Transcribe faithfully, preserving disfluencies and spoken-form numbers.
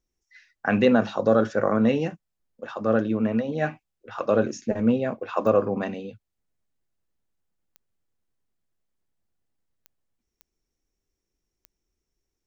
عندنا الحضارة الفرعونية والحضارة اليونانية والحضارة الإسلامية والحضارة الرومانية.